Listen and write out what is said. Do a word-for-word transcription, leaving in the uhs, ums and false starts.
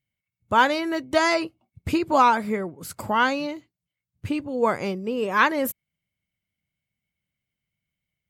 By the end of the day, people out here was crying. People were in need. I didn't